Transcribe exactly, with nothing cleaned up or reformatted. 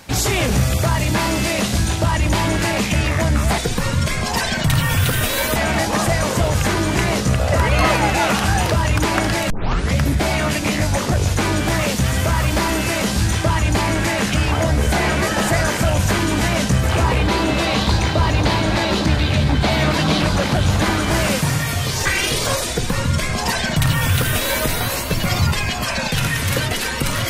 Body moving, body moving, hey, one second. Down in the tail, so fluid. Body moving, body moving. Breaking down and get it, we'll crush through it. Body moving, body moving, hey, one sound in the tail, so fluid. Body moving, body moving. We be getting down and get it, we'll crush through it.